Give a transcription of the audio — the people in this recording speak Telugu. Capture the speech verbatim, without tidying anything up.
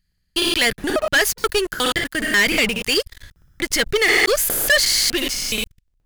ఈ క్లర్క్ను బస్ బుకింగ్ కౌంటర్కు దారి అడిగితే చెప్పినట్టు